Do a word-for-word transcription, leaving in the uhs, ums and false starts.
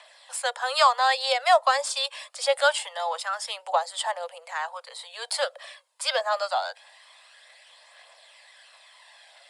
的朋友呢也没有关系，这些歌曲呢我相信不管是串流平台或者是 YouTube 基本上都找得